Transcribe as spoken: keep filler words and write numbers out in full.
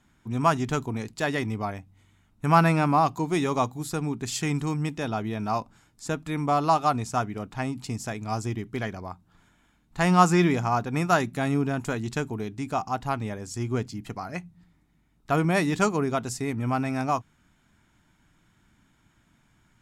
မြန်မာရေထွက်ကုန်နဲ့ကြိုက်ရိုက်နေပါတယ်မြန်မာနိုင်ငံမှာကိုဗစ်ရောဂါကူးစက်မှုတစ်ချိန်ထိုးမြင့်တက်လာပြီးတဲ့နောက်စက်တင်ဘာလကနေစပြီးတော့ထိုင်းချင်းဆိုင်ငါးဈေးတွေပိတ်လိုက်တာပါထိုင်းငါးဈေးတွေဟာတနင်္သာရီကမ်းရိုးတန်းထွက်ရေထွက်ကုန်တွေအဓိကအားထားနေရတဲ့ဈေးကွက်ကြီးဖြစ်ပါတယ်ဒါပေမဲ့ရေထွက်ကုန်တွေကတစ်စင်းမြန်မာနိုင်ငံက